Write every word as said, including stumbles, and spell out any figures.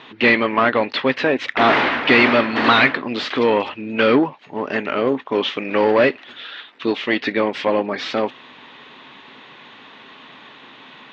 GamerMag on Twitter. It's at GamerMag underscore no, or N O, of course, for Norway. Feel free to go and follow myself.